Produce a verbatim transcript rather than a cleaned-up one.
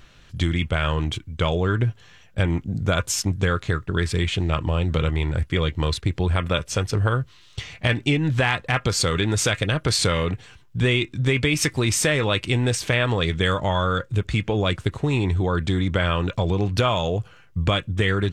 duty-bound dullard. And that's their characterization, not mine. But I mean, I feel like most people have that sense of her. And in that episode, in the second episode, they they basically say, like, in this family, there are the people like the queen who are duty-bound, a little dull, but there to